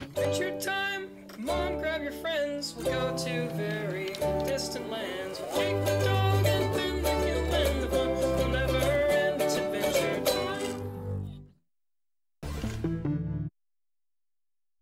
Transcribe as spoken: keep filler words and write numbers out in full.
Adventure time! Come on, grab your friends. We'll go to very distant lands. We'll take the dog and then the human. The fun will never end. It's adventure time.